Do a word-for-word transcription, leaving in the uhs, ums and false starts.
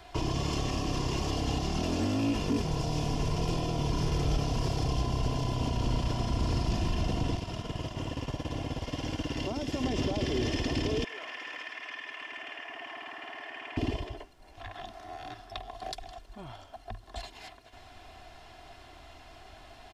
Passa mais tarde aí. Ah.